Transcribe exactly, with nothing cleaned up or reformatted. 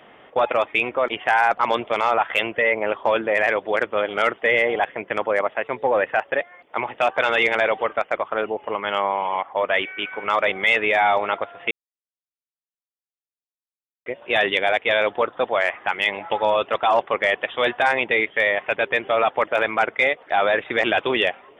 cuatro o cinco y se ha amontonado la gente en el hall del aeropuerto del norte y la gente no podía pasar. Es un poco desastre. Hemos estado esperando allí en el aeropuerto hasta coger el bus por lo menos hora y pico, una hora y media, una cosa así. Y al llegar aquí al aeropuerto, pues también un poco trocados porque te sueltan y te dicen, estate atento a las puertas de embarque a ver si ves la tuya.